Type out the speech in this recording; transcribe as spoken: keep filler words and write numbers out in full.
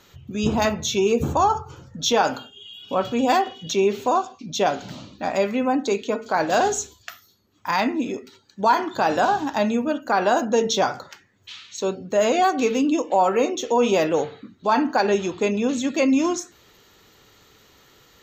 We have J for jug. What we have? J for jug. Now everyone take your colors and you, one color, and you will color the jug. So they are giving you orange or yellow. One color you can use. You can use